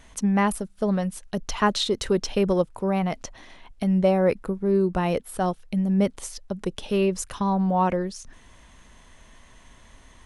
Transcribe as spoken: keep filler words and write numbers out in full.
Its massive filaments attached it to a table of granite, and there it grew by itself in the midst of the cave's calm waters.